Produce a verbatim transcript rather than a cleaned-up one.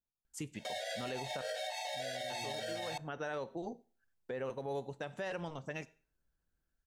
pacífico, no le gusta. Su objetivo es matar a Goku, pero como Goku está enfermo, no está en el